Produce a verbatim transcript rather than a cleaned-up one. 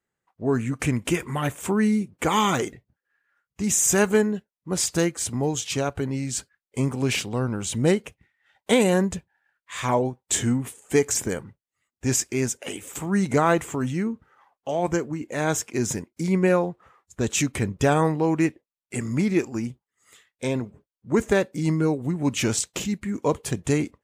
where you can get my free guide. These seven mistakes most Japanese English learners make and how to fix them. This is a free guide for you. All that we ask is an email so that you can download it immediately. And with that email, we will just keep you up to date